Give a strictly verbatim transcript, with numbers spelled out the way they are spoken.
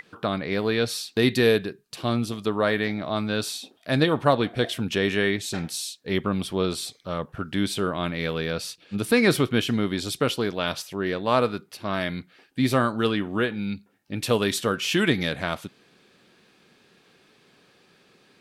on Alias. They did tons of the writing on this, and they were probably picks from J J since Abrams was a producer on Alias. And the thing is with mission movies, especially the last three, a lot of the time, these aren't really written until they start shooting it half the